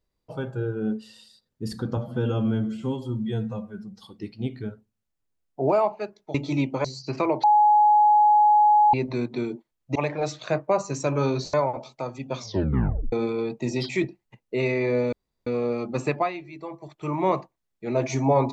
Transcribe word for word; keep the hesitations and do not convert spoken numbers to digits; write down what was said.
En fait, euh, est-ce que tu as fait la même chose ou bien tu avais d'autres techniques? Ouais, en fait, pour équilibrer, c'est ça l'objectif de, de, dans les classes prépa, c'est ça le c'est entre ta vie perso, euh, tes études. Et euh, bah, c'est pas évident pour tout le monde. Il y en a du monde